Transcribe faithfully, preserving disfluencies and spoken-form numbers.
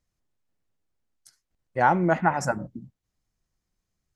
يا عم احنا حسبنا.